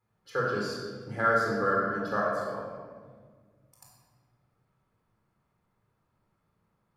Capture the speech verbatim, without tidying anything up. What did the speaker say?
churches in Harrisonburg and Charlottesville.